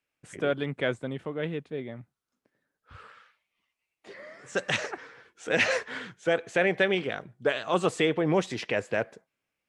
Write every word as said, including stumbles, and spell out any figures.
Sterling kezdeni fog a hétvégén? Szerintem igen. De az a szép, hogy most is kezdett.